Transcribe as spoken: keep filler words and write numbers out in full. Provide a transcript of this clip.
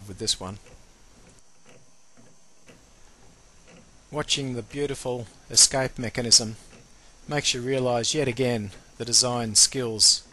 with this one. Watching the beautiful escape mechanism makes you realise yet again the design skills